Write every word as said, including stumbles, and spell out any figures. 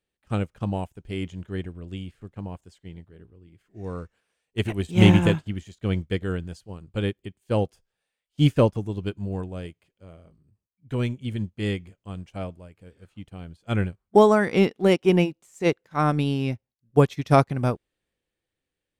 kind of come off the page in greater relief or come off the screen in greater relief, or if it was yeah. maybe that he was just going bigger in this one. But it, it felt, he felt a little bit more like um, going even big on Childlike a, a few times. I don't know. Well, or it, like in a sitcom-y, what you talking about